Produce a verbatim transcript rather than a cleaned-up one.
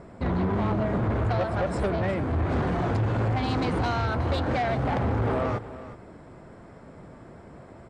What's, what's her name? Her name is uh, Faith Erica.